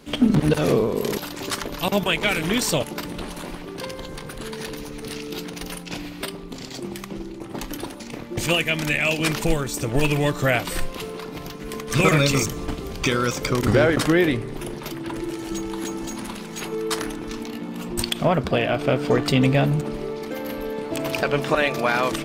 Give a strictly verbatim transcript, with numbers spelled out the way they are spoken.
No. Oh my god, a new soul. I feel like I'm in the Elwyn Forest, the World of Warcraft. Lord name is Gareth Coker. Very pretty. I want to play F F fourteen again. I've been playing WoW